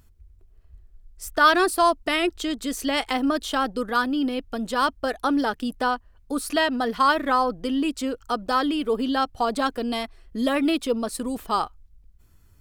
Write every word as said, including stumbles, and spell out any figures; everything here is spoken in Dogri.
सतारां सौ पैंठ च जिसलै अहमद शाह दुर्रानी ने पंजाब पर हमला कीता, उसलै मल्हार राव दिल्ली च अब्दाली रोहिल्ला फौजा कन्नै लड़ने च मसरूफ हा।